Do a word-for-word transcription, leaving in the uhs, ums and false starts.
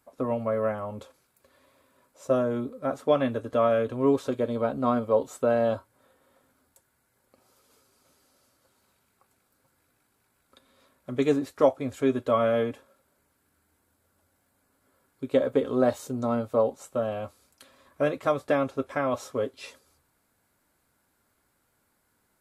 the wrong way around. So that's one end of the diode, and we're also getting about nine volts there. And because it's dropping through the diode, we get a bit less than nine volts there. And then it comes down to the power switch.